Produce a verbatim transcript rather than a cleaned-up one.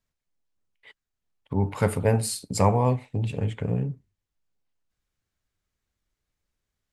So Präferenz sauer finde ich eigentlich geil.